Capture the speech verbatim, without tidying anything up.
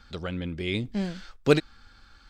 the renminbi. Mm. But